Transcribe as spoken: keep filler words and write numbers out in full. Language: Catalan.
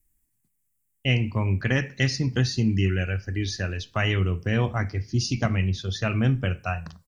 En concret, és imprescindible referir-se a l'espai europeu a què físicament i socialment pertany.